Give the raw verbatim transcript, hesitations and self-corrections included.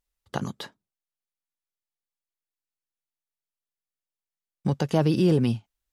Mutta kävi ilmi,